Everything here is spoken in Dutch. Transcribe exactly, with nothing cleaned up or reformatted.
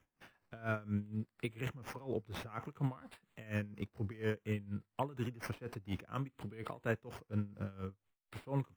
Um, ik richt me vooral op de zakelijke markt. En ik probeer in alle drie de facetten die ik aanbied, probeer ik altijd toch een uh, persoonlijke